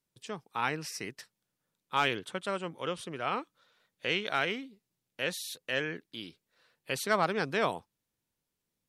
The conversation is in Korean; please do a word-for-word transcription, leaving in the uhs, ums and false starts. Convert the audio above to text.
그렇죠? I'll sit. I'll. 철자가 좀 어렵습니다. A I S L E. S가 발음이 안 돼요.